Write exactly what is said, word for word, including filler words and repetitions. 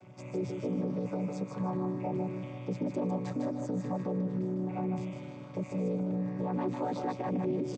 Dich in Bewegung zu kommen, dich mit der Natur zu verbinden. Und deswegen, ja, mein Vorschlag an dich.